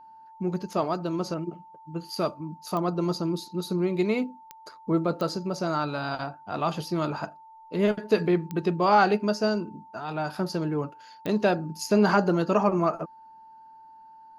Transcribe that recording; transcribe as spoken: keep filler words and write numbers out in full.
ممكن تدفع مقدم مثلا، بتدفع بتدفع مقدم مثلا نص نص مليون جنيه، ويبقى التقسيط مثلا على على عشر سنين ولا حاجة. هي بت- بتبقى واقعة عليك مثلا على خمسة مليون. انت بتستنى حد ما يطرحوا